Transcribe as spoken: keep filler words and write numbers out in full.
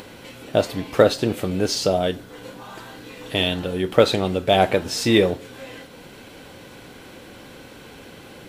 has to be pressed in from this side, and uh, you're pressing on the back of the seal.